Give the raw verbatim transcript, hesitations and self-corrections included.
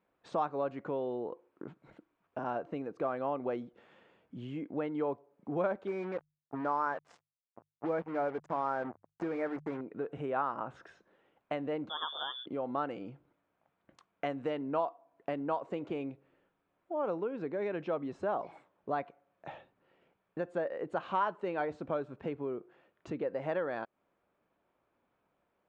psychological uh, thing that's going on where you, when you're working nights, working overtime, doing everything that he asks, and then your money, and then not and not thinking, what a loser, go get a job yourself. Like, that's a it's a hard thing, I suppose, for people to get their head around.